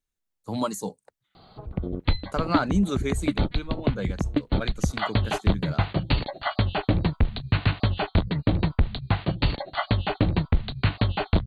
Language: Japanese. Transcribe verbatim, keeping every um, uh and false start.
ほんまにそう。ただな、人数増えすぎて車問題がちょっと割と深刻化しているから。